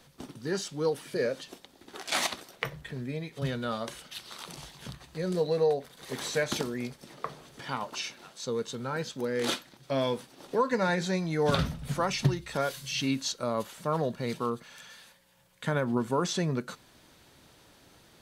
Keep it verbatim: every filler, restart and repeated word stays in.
this will fit conveniently enough in the little accessory pouch. So it's a nice way of organizing your freshly cut sheets of thermal paper, kind of reversing the